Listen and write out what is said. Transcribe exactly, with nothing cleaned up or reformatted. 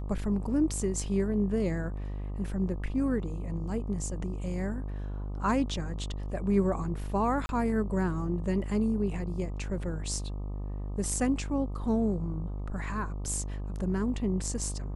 but from glimpses here and there, and from the purity and lightness of the air, I judged that we were on far higher ground than any we had yet traversed, the central comb, perhaps, of the mountain system.